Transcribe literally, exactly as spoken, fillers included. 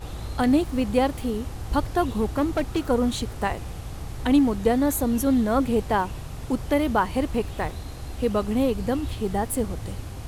अनेक विद्यार्थी फक्त घोकंपट्टी करून शिकतायत आणि मुद्द्यांना समजून न घेता उत्तरे बाहेर फेकतायत हे बघणे एकदम खेदाचे होते.